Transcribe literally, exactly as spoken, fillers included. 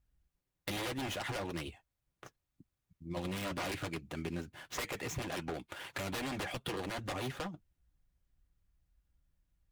الليلة دي مش احلى اغنية، اغنية ضعيفة جدا بالنسبة، بس هي كانت اسم الالبوم. كانوا دايما بيحطوا الاغنية الضعيفة